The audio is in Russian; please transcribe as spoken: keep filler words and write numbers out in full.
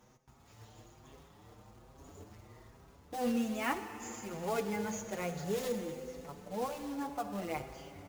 У меня сегодня настроение спокойно погулять.